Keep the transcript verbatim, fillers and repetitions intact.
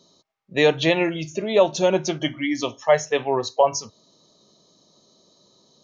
There are generally three alternative degrees of price level responsiveness.